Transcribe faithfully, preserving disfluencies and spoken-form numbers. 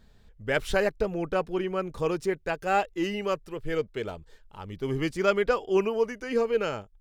ব্যবসায় একটা মোটা পরিমাণ খরচের টাকা এইমাত্র ফেরত পেলাম। আমি তো ভেবেছিলাম এটা অনুমোদিতই হবে না।